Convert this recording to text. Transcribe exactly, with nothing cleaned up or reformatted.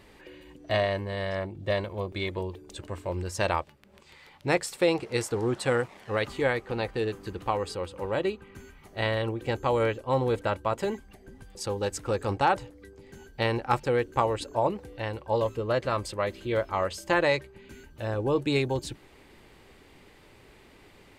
and um, then we'll be able to perform the setup. Next thing is the router. Right here I connected it to the power source already, and we can power it on with that button. So let's click on that, and after it powers on and all of the L E D lamps right here are static, uh, we'll be able to